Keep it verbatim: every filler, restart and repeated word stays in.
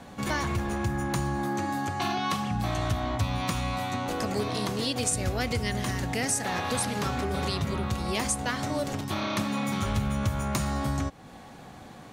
Pak, kebun ini disewa dengan harga seratus lima puluh ribu rupiah setahun.